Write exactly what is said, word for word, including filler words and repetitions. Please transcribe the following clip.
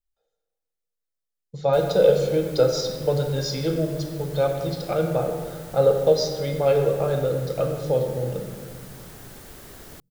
Weiter erfüllt das Modernisierungsprogramm nicht einmal alle Post-Three Mile Island-Anforderungen.